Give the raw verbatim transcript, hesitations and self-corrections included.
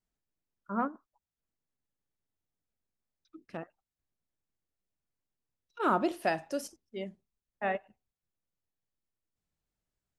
Ah, ok. Ah, perfetto, sì, sì. Ok.